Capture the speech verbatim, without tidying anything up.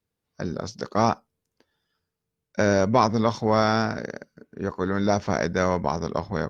الأصدقاء. بعض الأخوة يقولون لا فائدة، وبعض الأخوة